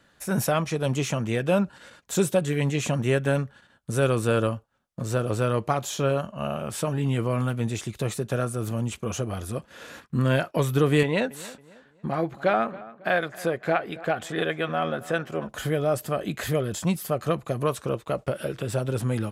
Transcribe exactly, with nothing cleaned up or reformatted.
ten sam siedemdziesiąt jeden trzysta dziewięćdziesiąt jeden zero zero zero zero. Patrzę, są linie wolne, więc jeśli ktoś chce teraz zadzwonić, proszę bardzo. Ozdrowieniec, małpka, R C K I K, czyli Regionalne Centrum Krwiodawstwa i Krwiolecznictwa kropka wroc kropka p l, to jest adres mailowy.